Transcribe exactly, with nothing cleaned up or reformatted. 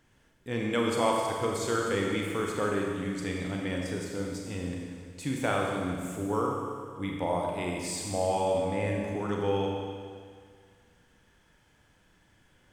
In NOAA's Office of Coast Survey, we first started using unmanned systems in two thousand four. We bought a small man-portable